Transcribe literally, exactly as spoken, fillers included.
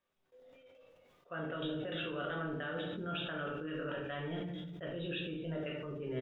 Quant als afers governamentals, no està en el poder de Bretanya de fer justícia en aquest continent.